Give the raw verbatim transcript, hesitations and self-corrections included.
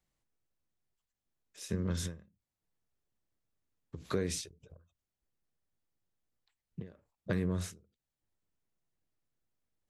すみません。うっかりしちゃった。いや、あります。